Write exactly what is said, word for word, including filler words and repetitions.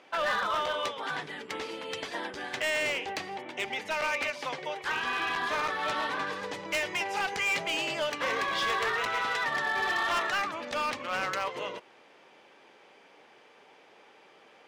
Hey, èmi tára yẹ sọ fún tí jábọ́, èmi tó ní mi ò lè ṣe rere, ọlọ́run gbọ́dọ̀ ara wọ̀.